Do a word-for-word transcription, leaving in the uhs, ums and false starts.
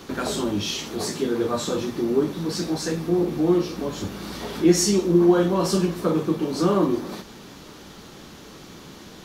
aplicações que você queira levar só G T oito, você consegue boas opções. Esse, o, a emulação de amplificador que eu estou usando,